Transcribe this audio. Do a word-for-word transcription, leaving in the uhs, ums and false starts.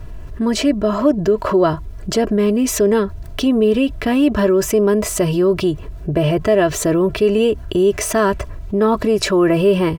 मुझे बहुत दुख हुआ जब मैंने सुना कि मेरे कई भरोसेमंद सहयोगी बेहतर अवसरों के लिए एक साथ नौकरी छोड़ रहे हैं।